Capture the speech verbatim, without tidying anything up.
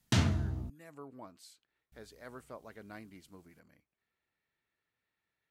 Never once has ever felt like a nineties movie to me.